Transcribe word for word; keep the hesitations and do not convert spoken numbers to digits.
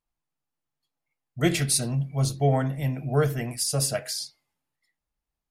Richardson was born in Worthing, Sussex.